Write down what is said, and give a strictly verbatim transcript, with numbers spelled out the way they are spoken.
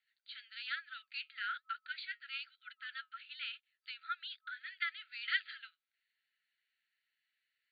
चंद्रयान रॉकेटला आकाशात रेघ ओढताना पाहिले तेव्हा मी आनंदाने वेडा झालो.